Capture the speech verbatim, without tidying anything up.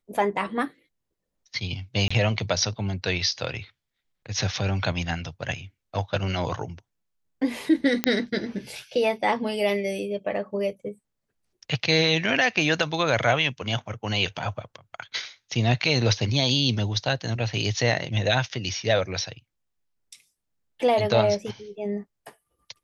¿Un fantasma? Sí, me dijeron que pasó como en Toy Story, que se fueron caminando por ahí a buscar un nuevo rumbo. Que ya estabas muy grande, dice, para juguetes. Es que no era que yo tampoco agarraba y me ponía a jugar con ellos, pa, pa, pa, pa, sino es que los tenía ahí y me gustaba tenerlos ahí, o sea, me daba felicidad verlos ahí. Claro, claro, Entonces, sí, te entiendo.